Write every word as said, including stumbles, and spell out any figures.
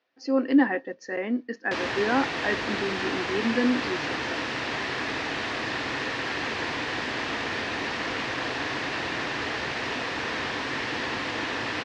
Die Konzentration innerhalb der Zellen ist also höher als in den sie umgebenden Süßstoffzellen.